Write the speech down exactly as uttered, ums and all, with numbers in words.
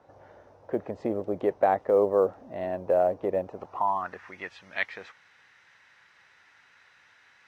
could conceivably get back over and uh, get into the pond if we get some excess